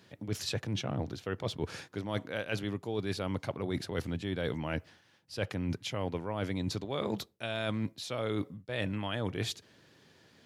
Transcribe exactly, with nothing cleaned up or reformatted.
with second child. It's very possible because my uh, as we record this, I'm a couple of weeks away from the due date of my second child arriving into the world. Um, so Ben, my eldest,